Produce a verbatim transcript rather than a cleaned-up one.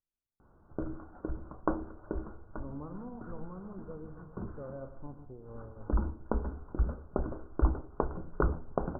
Normalement, normalement, ils avaient dit que ça serait à cent pour... Euh...